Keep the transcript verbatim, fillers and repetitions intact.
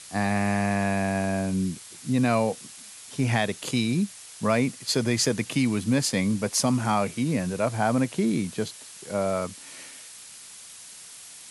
And, you know, he had a key, right? So they said the key was missing, but somehow he ended up having a key. Just, uh,